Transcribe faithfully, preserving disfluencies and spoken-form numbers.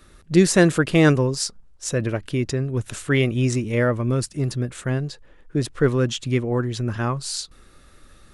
"Do send for candles," said Rakitin, with the free and easy air of a most intimate friend who is privileged to give orders in the house.